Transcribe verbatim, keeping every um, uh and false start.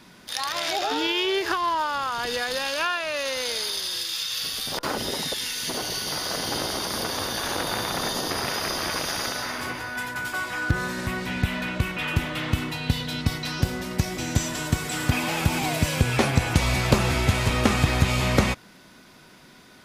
Yeehaw! Ay, ay, ay, ay.